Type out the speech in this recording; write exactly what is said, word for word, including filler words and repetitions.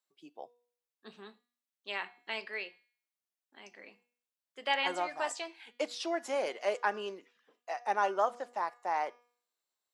people. Mm-hmm. Yeah, I agree. I agree. Did that answer your that. question? It sure did. I, I mean, and I love the fact that